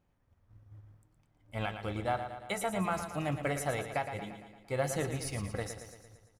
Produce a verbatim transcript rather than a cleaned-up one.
En la actualidad, es además una empresa de catering que da servicio a empresas.